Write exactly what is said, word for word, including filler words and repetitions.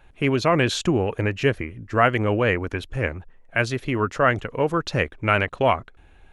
He was on his stool in a jiffy, driving away with his pen, as if he were trying to overtake nine o'clock.